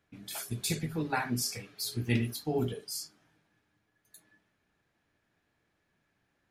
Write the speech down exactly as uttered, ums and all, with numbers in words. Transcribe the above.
for the typical landscapes within its borders.